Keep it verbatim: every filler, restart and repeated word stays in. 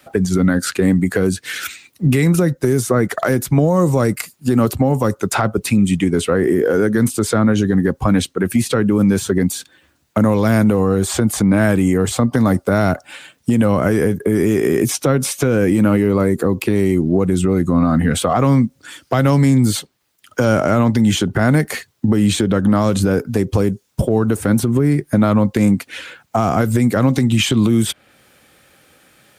into the next game, because games like this, like it's more of like, you know, it's more of like the type of teams you do this, right? Against the Sounders, you're going to get punished. But if you start doing this against an Orlando or a Cincinnati or something like that, you know, I, it, it starts to, you know, you're like, okay, what is really going on here? So I don't, by no means, uh, I don't think you should panic, but you should acknowledge that they played poor defensively. And I don't think, uh, I think, I don't think you should lose